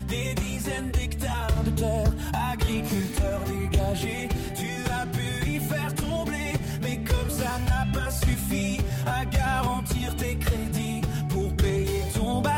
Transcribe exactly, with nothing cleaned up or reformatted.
Des dizaines d'hectares de terre, agriculteur dégagé, tu as pu y faire ton blé, mais comme ça n'a pas suffi à garantir tes crédits pour payer ton bail.